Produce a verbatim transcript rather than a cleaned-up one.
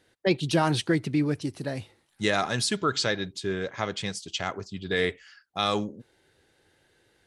Thank you, John. It's great to be with you today. Yeah, I'm super excited to have a chance to chat with you today. Uh,